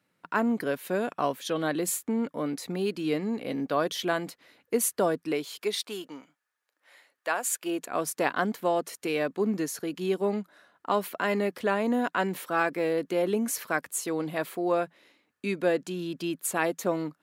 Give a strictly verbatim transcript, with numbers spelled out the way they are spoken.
Angriffe auf Journalisten und Medien in Deutschland ist deutlich gestiegen. Das geht aus der Antwort der Bundesregierung auf eine kleine Anfrage der Linksfraktion hervor, über die die Zeitung